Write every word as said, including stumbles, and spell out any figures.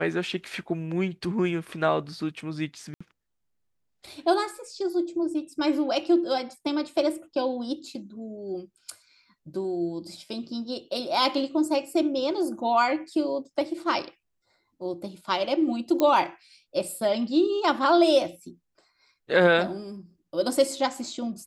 Mas eu achei que ficou muito ruim o final dos últimos It, viu? Eu não assisti os últimos It, mas o, é que o, tem uma diferença, porque o It do, do, do Stephen King, ele, é que ele consegue ser menos gore que o do Terrifier. O Terrifier é muito gore. É sangue a valer, assim. Uhum. Então, eu não sei se você já assistiu um dos